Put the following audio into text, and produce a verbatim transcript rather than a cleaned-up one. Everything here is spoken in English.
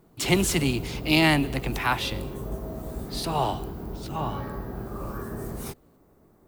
intensity and the compassion. Saul, Saul.